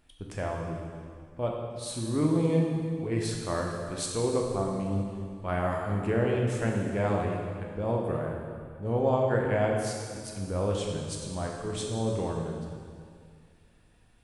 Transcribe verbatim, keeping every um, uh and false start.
hospitality, but cerulean waistcoat bestowed upon me by our Hungarian friend Gali at Belgrade no longer adds its embellishments to my personal adornment.